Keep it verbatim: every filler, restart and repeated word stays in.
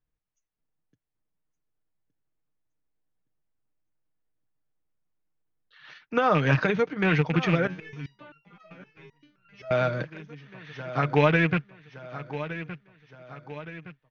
Não, a Arcane foi o primeiro, já competi várias vezes. Já, agora ele. Agora ele. Agora ele.